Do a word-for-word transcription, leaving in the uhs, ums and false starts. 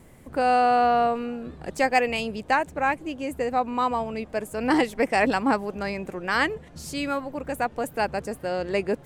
Că cea care ne-a invitat, practic, este de fapt mama unui personaj pe care l-am avut noi într-un an și mă bucur că s-a păstrat această legătură.